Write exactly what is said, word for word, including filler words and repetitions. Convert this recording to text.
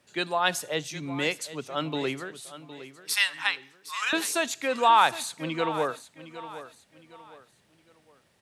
good lives as you good mix as with you unbelievers. Mix with unbelievers. Saying, hey, live such good lives when you go to work. When you go to work. When you go to work.